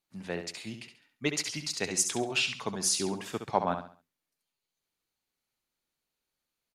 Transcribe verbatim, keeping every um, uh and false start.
Weltkrieg Mitglied der Historischen Kommission für Pommern.